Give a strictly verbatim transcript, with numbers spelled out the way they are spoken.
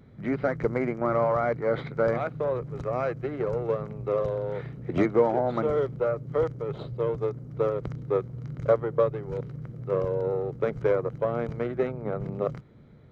Do you think the meeting went all right yesterday? I thought it was ideal, and uh, did you go home and serve that purpose so that uh, that everybody will uh, think they had a fine meeting and. Uh,